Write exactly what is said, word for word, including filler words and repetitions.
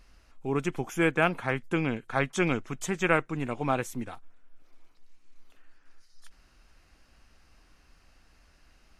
오로지 복수에 대한 갈등을, 갈증을 부채질할 뿐이라고 말했습니다.